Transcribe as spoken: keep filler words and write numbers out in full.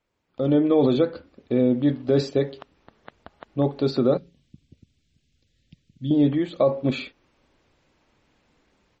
önemli olacak e, bir destek noktası da bin yedi yüz altmış.